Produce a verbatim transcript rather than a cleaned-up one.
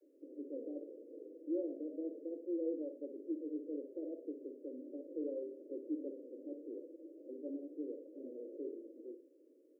Because that's, yeah, that, that, that's the way that, that the people who sort of set up the system, that's the way they keep it perpetual. And then that's it, you know, a certain condition.